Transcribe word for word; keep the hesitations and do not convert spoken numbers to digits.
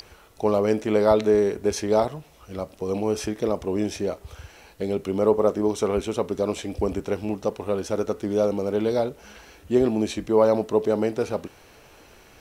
con la venta ilegal de, de cigarros. La, podemos decir que en la provincia, en el primer operativo que se realizó, se aplicaron cincuenta y tres multas por realizar esta actividad de manera ilegal, y en el municipio de Bayamo propiamente se aplicó